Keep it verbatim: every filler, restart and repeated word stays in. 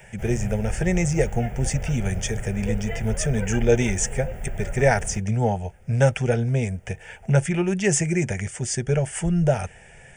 Presi da una frenesia compositiva in cerca di legittimazione giullaresca e per crearsi di nuovo, naturalmente, una filologia segreta che fosse però fondata